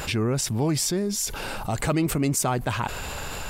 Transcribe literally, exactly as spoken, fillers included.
Dangerous voices are coming from inside the hat.